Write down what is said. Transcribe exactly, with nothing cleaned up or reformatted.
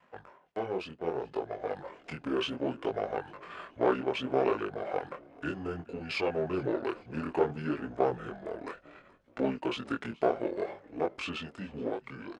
Pahasi parantamahan, kipeäsi voittamahan, vaivasi valelemahan, ennen kuin sano nemolle, Mirkan vierin vanhemmalle. Poikasi teki pahoa, lapsesi tihua työtä.